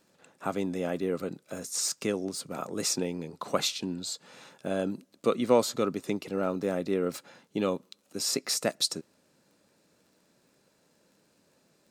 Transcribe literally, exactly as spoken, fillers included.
having the idea of a, a skills about listening and questions. Um, but you've also got to be thinking around the idea of, you know, the six steps to